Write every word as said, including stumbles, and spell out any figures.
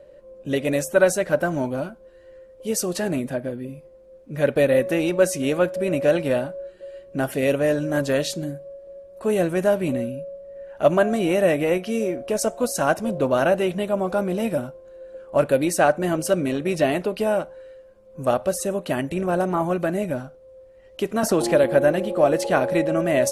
लेकिन इस तरह से खत्म होगा ये सोचा नहीं था कभी। घर पे रहते ही बस ये वक्त भी निकल गया, ना फेयरवेल ना जश्न, कोई अलविदा भी नहीं। अब मन में ये रह गया कि क्या सबको साथ में दोबारा देखने का मौका मिलेगा, और कभी साथ में हम सब मिल भी जाएं तो क्या वापस से वो कैंटीन वाला माहौल बनेगा। कितना सोच के रखा था ना कि कॉलेज के आखिरी दिनों में